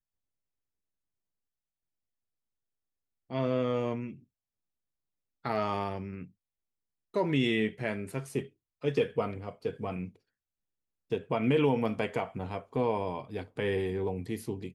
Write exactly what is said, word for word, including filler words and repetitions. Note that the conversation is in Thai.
เอ่ออ่าก็มีแผนสักสิบเอ้ยเจ็ดวันครับเจ็ดวันเจ็ดวันไม่รวมวันไปกลับนะครับก็อยากไปลงที่ซูริก